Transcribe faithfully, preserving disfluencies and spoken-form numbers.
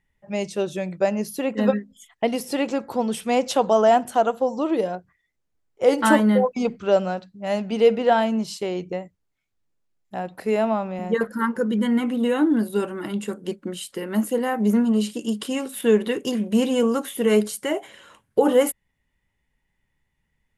Yapmaya çalışıyorsun gibi. Hani sürekli böyle, Evet. hani sürekli konuşmaya çabalayan taraf olur ya. En çok o Aynen. yıpranır. Yani birebir aynı şeydi. Ya kıyamam yani. Ya kanka bir de ne biliyor musun zoruma en çok gitmişti. Mesela bizim ilişki iki yıl sürdü. İlk bir yıllık süreçte o